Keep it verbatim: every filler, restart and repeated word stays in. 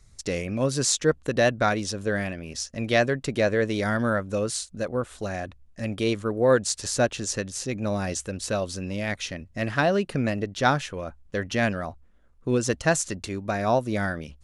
day Moses stripped the dead bodies of their enemies, and gathered together the armor of those that were fled, and gave rewards to such as had signalized themselves in the action, and highly commended Joshua, their general, who was attested to by all the army.